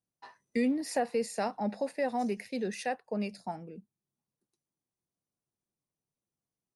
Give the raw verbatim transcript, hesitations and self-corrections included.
Une s'affaissa en proférant des cris de chatte qu'on étrangle.